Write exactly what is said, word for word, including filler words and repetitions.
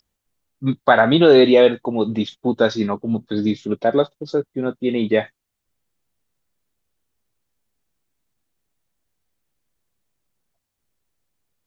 Para mí no debería haber como disputas, sino como pues disfrutar las cosas que uno tiene y ya.